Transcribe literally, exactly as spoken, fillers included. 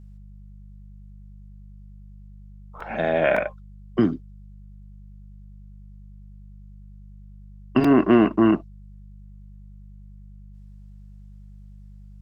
へえ。うん。うんうんうん。